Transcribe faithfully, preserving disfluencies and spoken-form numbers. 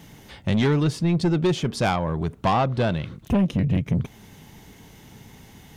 And you're listening to the Bishop's Hour with Bob Dunning. Thank you, Deacon.